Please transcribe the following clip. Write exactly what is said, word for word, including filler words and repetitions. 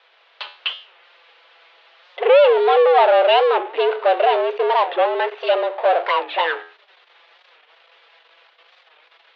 Cream moluorore ma pink kod ranyisi maratong' masiemo korka acham.